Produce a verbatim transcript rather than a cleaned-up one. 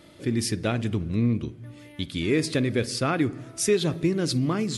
felicidade do mundo e que este aniversário seja apenas mais